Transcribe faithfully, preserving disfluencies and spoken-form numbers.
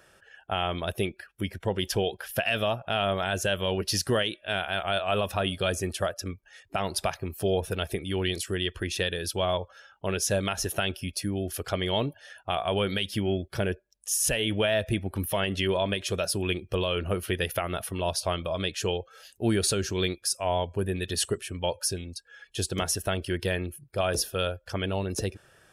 Um, I think we could probably talk forever, um, as ever, which is great. Uh, I, I love how you guys interact and bounce back and forth, and I think the audience really appreciate it as well. I want to say a massive thank you to you all for coming on. Uh, I won't make you all kind of say where people can find you. I'll make sure that's all linked below, and hopefully they found that from last time, but I'll make sure all your social links are within the description box. And just a massive thank you again, guys, for coming on and taking